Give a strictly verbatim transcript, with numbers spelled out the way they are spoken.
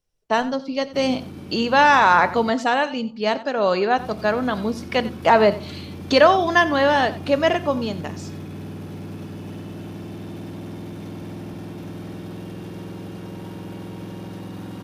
Tando, fíjate, iba a comenzar a limpiar, pero iba a tocar una música. A ver, quiero una nueva. ¿Qué me recomiendas?